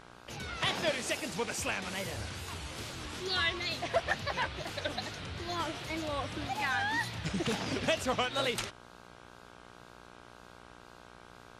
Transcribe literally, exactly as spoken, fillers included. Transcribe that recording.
At thirty seconds with a Slaminator. No, mate. Lots and lots of guns. That's alright, Lily.